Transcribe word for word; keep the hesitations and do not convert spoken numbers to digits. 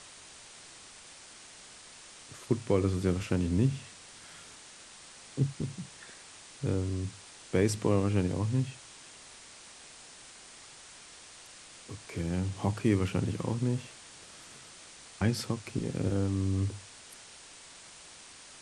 Football ist es ja wahrscheinlich nicht. ähm, Baseball wahrscheinlich auch nicht. Okay, Hockey wahrscheinlich auch nicht. Eishockey, ähm,